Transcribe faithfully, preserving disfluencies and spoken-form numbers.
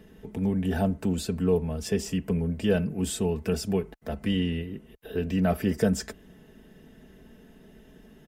pengundi hantu sebelum sesi pengundian usul tersebut, tapi dinafikan